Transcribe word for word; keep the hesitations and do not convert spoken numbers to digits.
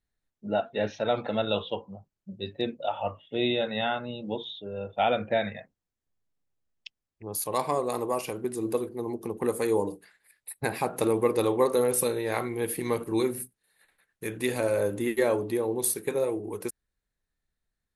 لا يا سلام، كمان لو سخنة بتبقى حرفيا يعني بص في عالم تاني يعني. أنا الصراحة لا، أنا بعشق البيتزا لدرجة إن أنا ممكن أكلها في أي وضع. حتى لو باردة، لو باردة مثلا يا عم في مايكروويف، اديها دقيقة أو دقيقة ونص كده وتسخن.